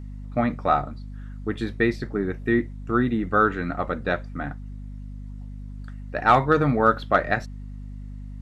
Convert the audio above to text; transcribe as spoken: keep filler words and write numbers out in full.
point clouds, which is basically the three D version of a depth map. The algorithm works by estimating